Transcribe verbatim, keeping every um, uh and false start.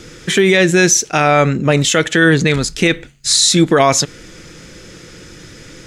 I'll show you guys this. Um, my instructor, his name was Kip. Super awesome.